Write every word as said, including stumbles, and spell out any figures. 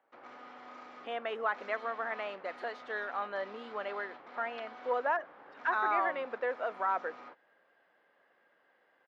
handmaid who I can never remember her name that touched her on the knee when they were praying. Well, that I forget um, her name, but there's a Robert.